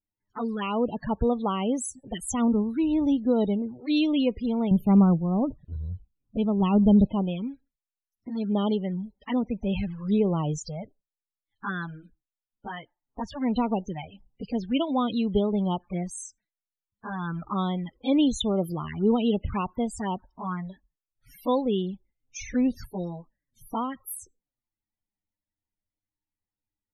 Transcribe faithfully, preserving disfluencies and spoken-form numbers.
allowed a couple of lies that sound really good and really appealing from our world. Mm-hmm. They've allowed them to come in, and they've not even, I don't think they have realized it. Um, but that's what we're going to talk about today, because we don't want you building up this um, on any sort of lie. We want you to prop this up on fully truthful thoughts